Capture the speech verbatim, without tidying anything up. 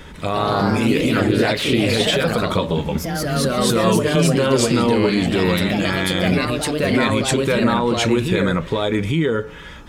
Um, he, you know, he was actually a chef on a couple of them. So, so, so he does know what he's doing, and, and again, he took that knowledge with him and applied it here.